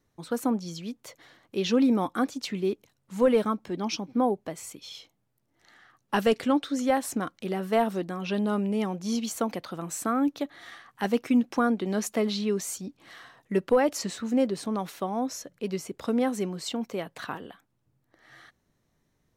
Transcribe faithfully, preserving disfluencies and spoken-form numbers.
en soixante-dix-huit est joliment intitulé « Voler un peu d'enchantement au passé ». Avec l'enthousiasme et la verve d'un jeune homme né en dix-huit cent quatre-vingt-cinq, avec une pointe de nostalgie aussi, le poète se souvenait de son enfance et de ses premières émotions théâtrales.